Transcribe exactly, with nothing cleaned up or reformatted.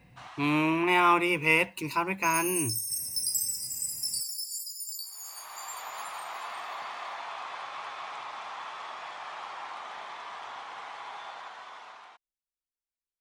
อืมไม่เอาดิเพชรกินข้าวด้วยกัน